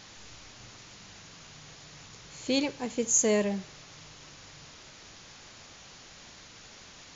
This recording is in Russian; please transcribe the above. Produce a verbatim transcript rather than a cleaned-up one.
фильм офицеры